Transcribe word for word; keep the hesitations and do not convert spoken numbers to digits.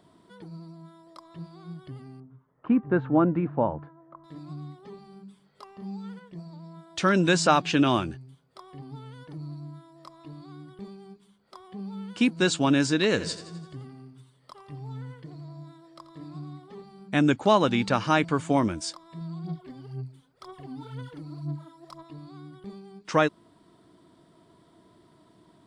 Keep this one default. Turn this option on. Keep this one as it is. And the quality to high performance. Try